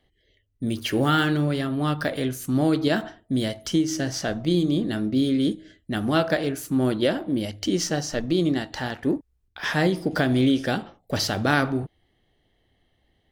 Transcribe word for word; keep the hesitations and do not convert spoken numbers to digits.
Michuano ya mwaka elfu moja mia tisa sabini na mbili na mwaka elfu moja mia tisa sabini na tatu haikukamilika kwa sababu